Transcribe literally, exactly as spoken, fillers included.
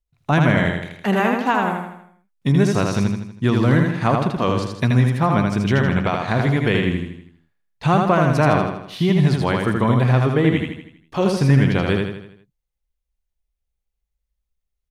I'm Eric. And I'm Clara. In this lesson, you'll learn how to post and leave comments in German about having a baby. Todd finds out he and his wife are going to have a baby. Post an image of it.